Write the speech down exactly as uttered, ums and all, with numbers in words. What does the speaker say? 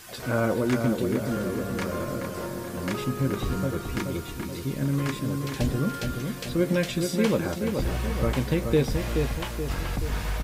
Uh, what you can do is uh, animation here. This is another P H E T animation of the pendulum. So we can actually see what happens. So I can take this.